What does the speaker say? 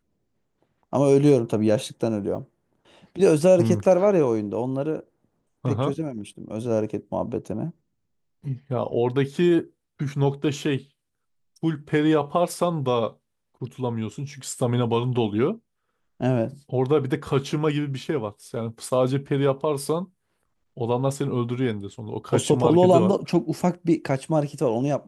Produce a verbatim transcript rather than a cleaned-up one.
Ama ölüyorum tabii, yaşlıktan ölüyorum. Bir de özel Hmm. hareketler var ya oyunda. Onları pek Aha. çözememiştim. Özel hareket muhabbetini. Ya oradaki püf nokta şey, full parry yaparsan da kurtulamıyorsun çünkü stamina barın doluyor. Evet. Orada bir de kaçırma gibi bir şey var. Yani sadece parry yaparsan adamlar seni öldürüyor eninde sonunda. O O kaçırma sopalı hareketi olan var. da çok ufak bir kaçma hareketi var. Onu